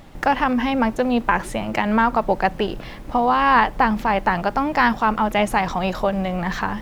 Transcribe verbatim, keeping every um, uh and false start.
ก็ทำให้มักจะมีปากเสียงกันมากกว่าปกติเพราะว่าต่างฝ่ายต่างก็ต้องการความเอาใจใส่ของอีกคนนึงนะคะ